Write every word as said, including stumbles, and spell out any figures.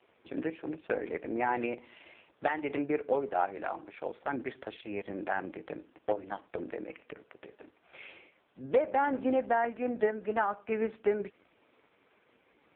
Şimdi şunu söyledim. Yani ben dedim bir oy dahil almış olsam bir taşı yerinden dedim oynattım demektir bu dedim. Ve ben yine belgindim, yine aktivistim.